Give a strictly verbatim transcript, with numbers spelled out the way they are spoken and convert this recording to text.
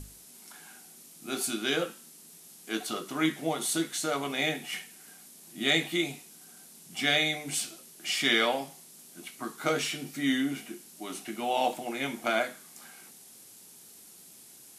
This is it. It's a three point six seven inch Yankee James shell. It's percussion fused. It was to go off on impact.